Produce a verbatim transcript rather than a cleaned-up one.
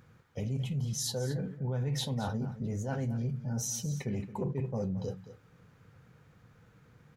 Elle étudie seule ou avec son mari les araignées ainsi que les copépodes.